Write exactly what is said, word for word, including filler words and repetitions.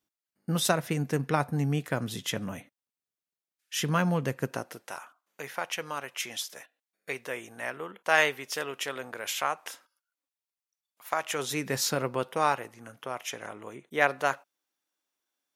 nu s-ar fi întâmplat nimic, am zice noi. Și mai mult decât atâta, îi face mare cinste. Îi dă inelul, taie vițelul cel îngrășat, face o zi de sărbătoare din întoarcerea lui, iar dacă